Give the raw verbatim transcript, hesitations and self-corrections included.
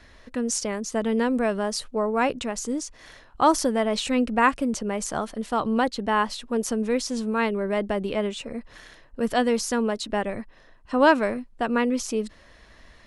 circumstance that a number of us wore white dresses, also that I shrank back into myself and felt much abashed when some verses of mine were read by the editor, with others so much better. However, that mine received